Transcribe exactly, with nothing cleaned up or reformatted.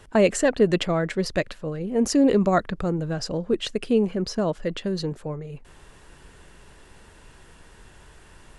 I accepted the charge respectfully, and soon embarked upon the vessel which the king himself had chosen for me.